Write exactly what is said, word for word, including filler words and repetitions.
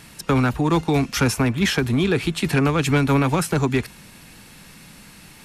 Spełna pół roku. Przez najbliższe dni Lechici trenować będą na własnych obiektach